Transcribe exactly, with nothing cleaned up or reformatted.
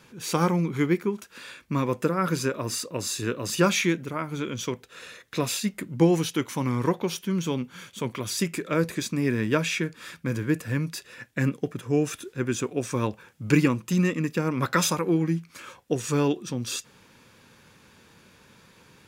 sarong gewikkeld, maar wat dragen ze als, als, als jasje? Dragen ze een soort klassiek bovenstuk van een rokkostuum, zo'n, zo'n klassiek uitgesneden jasje met een wit hemd en op het hoofd hebben ze ofwel brillantine in het jaar, macassarolie, ofwel zo'n